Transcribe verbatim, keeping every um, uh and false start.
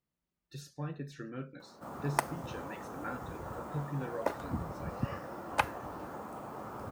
Despite its remoteness, this feature makes the mountain a popular rock climbing site.